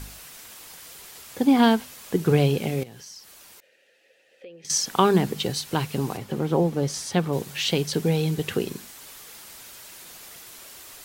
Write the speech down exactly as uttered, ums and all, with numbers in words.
Then you have the grey areas. Things are never just black and white. There are always several shades of grey in between.